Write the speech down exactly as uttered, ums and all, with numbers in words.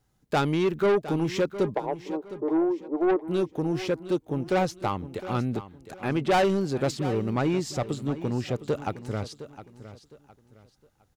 تعمیٖر گوٚو کُنوُہ شیٚتھ تہٕ بہَس منٛز شروٗع، یہِ ووت نہٕ کُنوُہ شیٚتھ تہٕ کنتٔرہَس تام تہِ اند تہٕ امہِ جایہِ ہٕنٛز رسم رونمٲیی سپٕز نہٕ کُنوُہ شیٚتھ تہٕ اکتٔرہَس۔